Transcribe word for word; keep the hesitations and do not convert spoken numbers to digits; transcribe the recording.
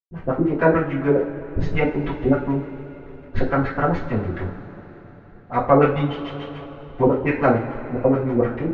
Tapi kita juga siap untuk jatuh sekarang-sekarang saja gitu. Apa lebih buat kita, apa lebih worth it